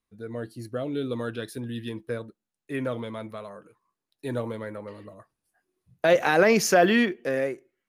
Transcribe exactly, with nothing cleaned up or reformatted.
de Marquise Brown, là, Lamar Jackson, lui, vient de perdre énormément de valeur. Là. Énormément, énormément de valeur. Hey, Alain, salut! Euh,